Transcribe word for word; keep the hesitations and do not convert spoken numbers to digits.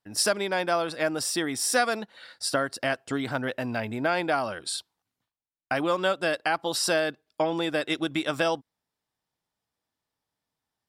seventy-nine dollars, and the Series seven starts at three hundred ninety-nine dollars. I will note that Apple said only that it would be available